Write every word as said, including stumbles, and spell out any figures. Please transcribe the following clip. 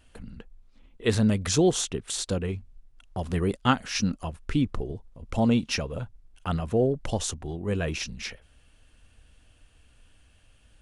is an exhaustive study of the reaction of people upon each other and of all possible relationships.